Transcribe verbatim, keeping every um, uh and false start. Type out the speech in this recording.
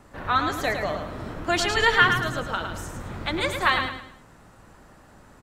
On the circle. Push it with a half swizzle pumps. And this time,